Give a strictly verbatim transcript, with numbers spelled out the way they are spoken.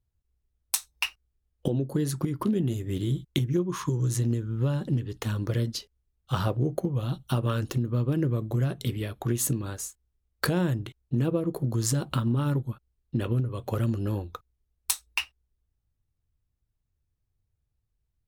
Omu kwezi kwa ikumi n'ebiri eby'obushubuzi nibiba nibitambura gye ahabw'okuba abantu nibaba nibagura ebya Christmas kandi n'abarikuguza amarwa nabo nibakora munonga.